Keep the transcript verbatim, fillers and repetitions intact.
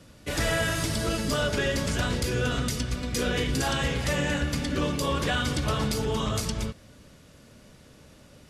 Em ước mơ bên giảng đường, gửi lại em luôn ngô đắng vào mùa.